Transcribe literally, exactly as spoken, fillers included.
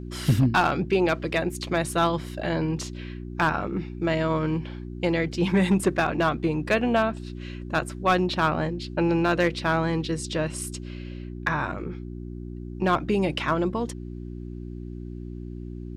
um, being up against myself and um, my own inner demons about not being good enough. That's one challenge. And another challenge is just um, not being accountable to